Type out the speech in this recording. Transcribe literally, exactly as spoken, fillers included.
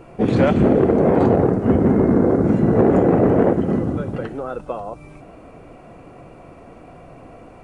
Sir? Look, mate, not had a bath.